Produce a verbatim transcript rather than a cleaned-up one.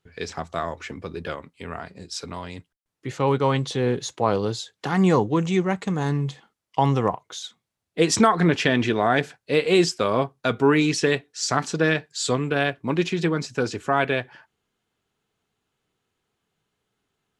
is have that option, but they don't. You're right. It's annoying. Before we go into spoilers, Daniel, would you recommend On the Rocks? It's not going to change your life. It is, though, a breezy Saturday, Sunday, Monday, Tuesday, Wednesday, Thursday, Friday.